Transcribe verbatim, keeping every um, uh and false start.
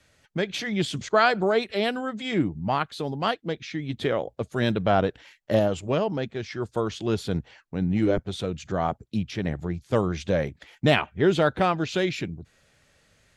Make sure you subscribe, rate, and review Mocs on the Mic. Make sure you tell a friend about it as well. Make us your first listen when new episodes drop each and every Thursday. Now, here's our conversation.